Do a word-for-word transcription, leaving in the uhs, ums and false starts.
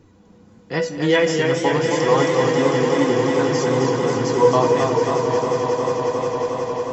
S B I Singapore has launched a new movie review solution to about